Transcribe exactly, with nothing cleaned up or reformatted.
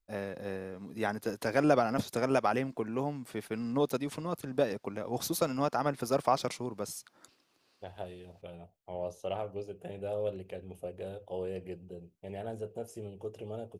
آه، آه، يعني ت- تغلب على نفسه، تغلب عليهم كلهم في في النقطة دي وفي النقط الباقية كلها، وخصوصا ان هو اتعمل في ظرف عشر شهور بس. ده حقيقة فعلا. هو الصراحة الجزء التاني ده هو اللي كان مفاجأة قوية جدا. يعني أنا ذات نفسي من كتر ما أنا كنت